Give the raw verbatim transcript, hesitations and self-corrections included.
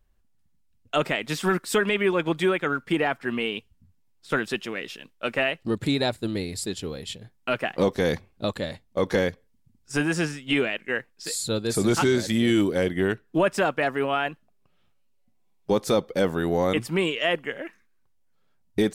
Okay, just re- sort of maybe like we'll do like a repeat after me sort of situation, okay? Repeat after me situation. Okay. Okay. Okay. Okay. So this is you, Edgar. So this, so this is, is you, Edgar. What's up, everyone? What's up, everyone? It's me, Edgar.